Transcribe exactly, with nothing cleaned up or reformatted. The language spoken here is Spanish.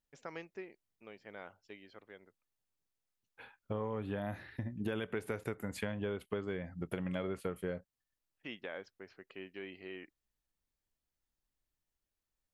Honestamente, no hice nada, seguí surfeando. Oh, ya, ya le prestaste atención ya después de, de terminar de surfear. Sí, ya después fue que yo dije,